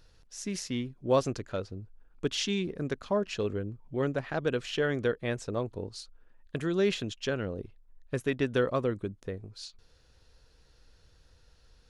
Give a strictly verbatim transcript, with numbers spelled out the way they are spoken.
Cece wasn't a cousin, but she and the Carr children were in the habit of sharing their aunts and uncles, and relations generally, as they did their other good things.